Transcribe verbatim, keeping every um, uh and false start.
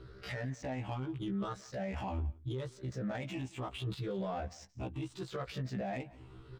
Can stay home, you must stay home. Yes, it's a major disruption to your lives, but this disruption today